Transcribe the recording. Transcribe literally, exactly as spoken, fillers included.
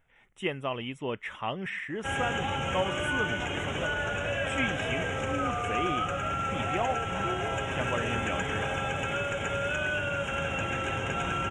建造了一座长十三米、高四米的城的巨型乌贼地标。相关人员表示，